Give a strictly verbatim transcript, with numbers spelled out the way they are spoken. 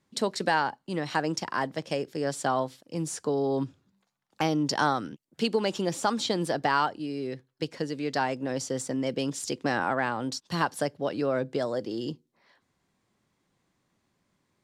talked about, you know, having to advocate for yourself in school and um, people making assumptions about you because of your diagnosis and there being stigma around perhaps like what your ability